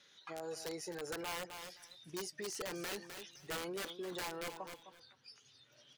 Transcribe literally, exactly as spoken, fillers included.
यहाँ सही से नजर ना आए। बीस बीस एम एल देंगे अपने जानवरों को।